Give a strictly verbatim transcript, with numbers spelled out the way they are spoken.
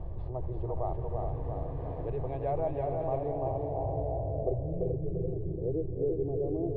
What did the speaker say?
semakin cepat. Jadi pengajaran yang paling berguna, jadi dia di mahkamah